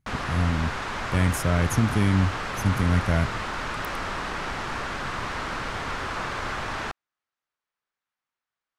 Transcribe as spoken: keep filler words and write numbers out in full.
um, Bankside, something, something like that.